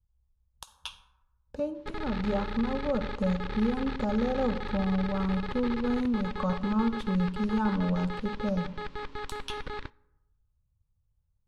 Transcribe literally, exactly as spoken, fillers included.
Piny tye ka dyak ma bot tek pien kalele opong wang otul weng i kot ma ocwe ki yamo wa ki pee.